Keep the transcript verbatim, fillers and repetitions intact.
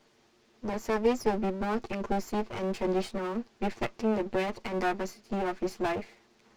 The service will be both inclusive and traditional, reflecting the breadth and diversity of his life.